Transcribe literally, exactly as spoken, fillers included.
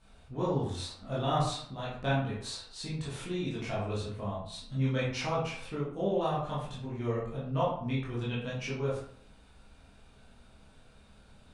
Wolves, alas, like bandits, seem to flee the traveller's advance, and you may trudge through all our comfortable Europe and not meet with an adventure worth